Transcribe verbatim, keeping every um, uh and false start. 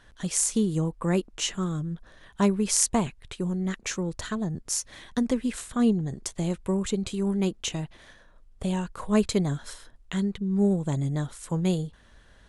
I see your great charm. I respect your natural talents and the refinement they have brought into your nature. They are quite enough, and more than enough for me.